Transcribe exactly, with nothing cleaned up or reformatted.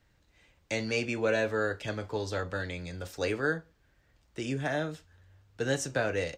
and maybe whatever chemicals are burning in the flavor that you have, but that's about it.